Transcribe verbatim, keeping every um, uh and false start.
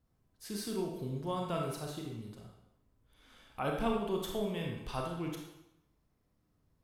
스스로 공부한다는 사실입니다. 알파고도 처음엔 바둑을